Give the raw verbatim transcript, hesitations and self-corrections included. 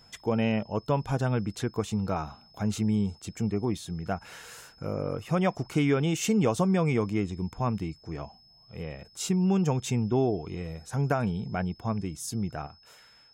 정치권에 어떤 파장을 미칠 것인가 관심이 집중되고 있습니다. 어, 현역 국회의원이 오십육 명이 여기에 지금 포함되어 있고요. 예, 친문 정치인도 예, 상당히 많이 포함되어 있습니다.